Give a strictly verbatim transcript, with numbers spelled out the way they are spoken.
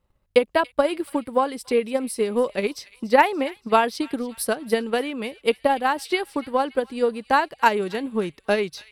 एकटा पैघ football stadium सेहो अछि जाहिमे वार्षिक रूपसँ जनवरीमे एकटा राष्ट्रीय फुटबॉल प्रतियोगिताक आयोजन होइत अछि।